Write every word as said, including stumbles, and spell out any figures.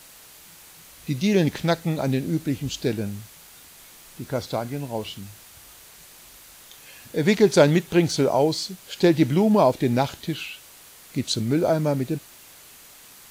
Die Dielen knacken an den üblichen Stellen. Die Kastanien rauschen. Er wickelt sein Mitbringsel aus, stellt die Blume auf den Nachttisch, geht zum Mülleimer mit dem